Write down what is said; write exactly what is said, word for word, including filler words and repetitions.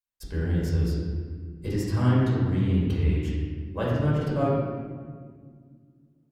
experiences. It is time to re engage. Life is not just about